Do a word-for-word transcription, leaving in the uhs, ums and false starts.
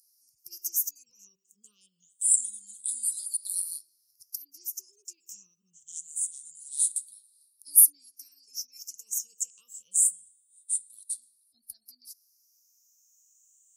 Betest du überhaupt? Nein. Ah, mais un malheur va t'arriver. Dann wirst du Unglück haben. Je m'en fous, je vais manger ce truc-là. Ist mir egal, ich möchte das heute auch essen. C'est parti. Und dann bin ich